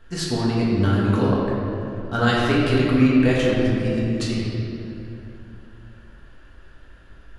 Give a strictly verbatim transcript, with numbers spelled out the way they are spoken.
this morning at nine o'clock, and I think it agreed better with me than tea.